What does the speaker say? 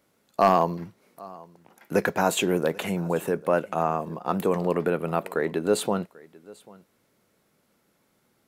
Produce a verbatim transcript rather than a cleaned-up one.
um, the capacitor that came with it, but um, I'm doing a little bit of an upgrade to this one.